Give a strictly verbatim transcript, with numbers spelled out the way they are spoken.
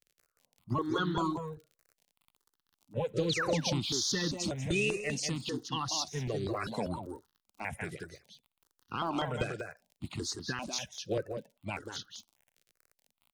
Remember what those coaches said to me and said to us in the locker room after games. I remember that because that's what matters.